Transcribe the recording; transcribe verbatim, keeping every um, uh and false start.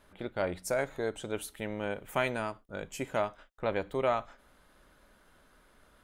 Kilka ich cech, przede wszystkim fajna, cicha klawiatura.